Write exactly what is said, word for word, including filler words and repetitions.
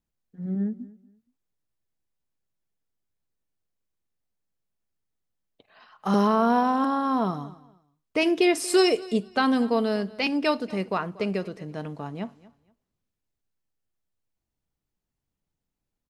음. 아, 땡길 수 있다는 거는 땡겨도 되고 안 땡겨도 된다는 거 아니야?